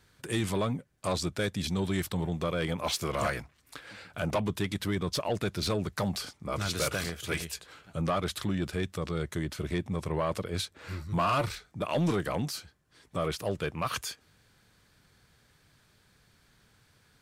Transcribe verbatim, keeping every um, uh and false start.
Even lang als de tijd die ze nodig heeft om rond haar eigen as te draaien. Ja. En dat betekent weer dat ze altijd dezelfde kant naar, naar de ster, de ster heeft richt. En daar is het gloeiend heet, daar uh, kun je het vergeten dat er water is. Mm-hmm. Maar de andere kant, daar is het altijd nacht.